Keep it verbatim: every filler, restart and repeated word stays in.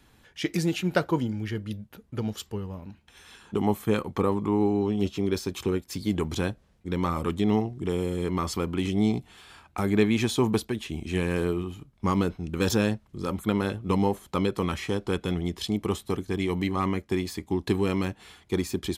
Že i s něčím takovým může být domov spojován. Domov je opravdu něčím, kde se člověk cítí dobře, kde má rodinu, kde má své bližní a kde ví, že jsou v bezpečí, že máme dveře, zamkneme domov, tam je to naše, to je ten vnitřní prostor, který obýváme, který si kultivujeme, který si